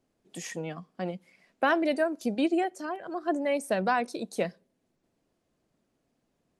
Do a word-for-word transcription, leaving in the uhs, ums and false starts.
düşünüyor. Hani ben bile diyorum ki bir yeter ama hadi neyse belki iki.